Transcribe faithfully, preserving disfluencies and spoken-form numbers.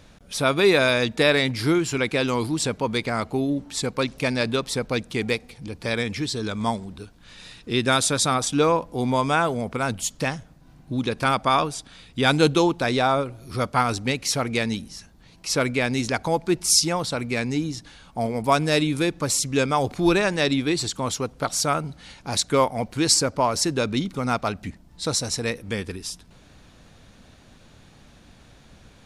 Vous savez, euh, le terrain de jeu sur lequel on joue, c'est pas Bécancour, puis c'est pas le Canada, puis c'est pas le Québec. Le terrain de jeu, c'est le monde. Et dans ce sens-là, au moment où on prend du temps, où le temps passe, il y en a d'autres ailleurs, je pense bien, qui s'organisent. qui s'organisent. La compétition s'organise. On va en arriver possiblement, on pourrait en arriver, c'est ce qu'on souhaite personne, à ce qu'on puisse se passer de billes et qu'on n'en parle plus. Ça, ça serait bien triste.